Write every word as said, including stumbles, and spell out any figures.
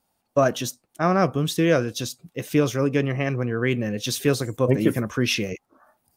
but just I don't know, Boom Studios. It just it feels really good in your hand when you're reading it. It just feels like a book Thank that you. you can appreciate.